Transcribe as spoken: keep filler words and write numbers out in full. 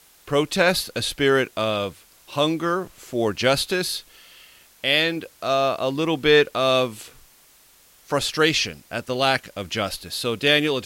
protest, a spirit of hunger for justice, and uh, a little bit of frustration at the lack of justice. So, Daniel,